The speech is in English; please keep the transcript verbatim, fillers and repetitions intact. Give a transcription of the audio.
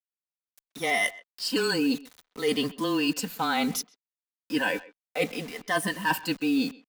yeah, chili leading Bluey to find, you know, it, it doesn't have to be